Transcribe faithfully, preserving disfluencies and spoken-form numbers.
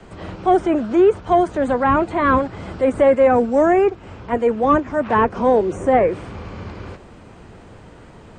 posting these posters around town. They say they are worried and they want her back home safe.